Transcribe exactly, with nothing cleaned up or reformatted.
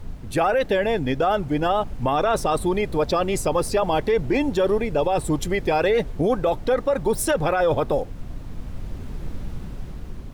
જ્યારે તેણે નિદાન વિના મારા સાસુની ત્વચાની સમસ્યા માટે બિનજરૂરી દવા સૂચવી ત્યારે હું ડૉક્ટર પર ગુસ્સે ભરાયો હતો.